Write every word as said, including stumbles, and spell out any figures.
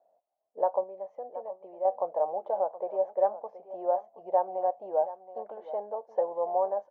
La combinación tiene actividad contra muchas bacterias gram positivas y gram negativas, incluyendo Pseudomonas